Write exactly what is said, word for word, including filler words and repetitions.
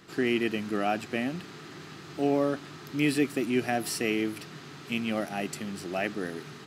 created in GarageBand, or music that you have saved in your iTunes library.